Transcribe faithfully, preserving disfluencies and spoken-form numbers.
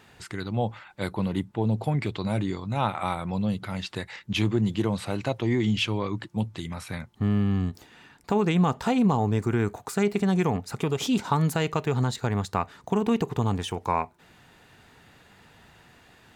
ですけれども、この立法の根拠となるようなものに関して十分に議論されたという印象は持っていません。うーん他方で今大麻をめぐる国際的な議論、先ほど非犯罪化という話がありました。これはどういったことなんでしょうか。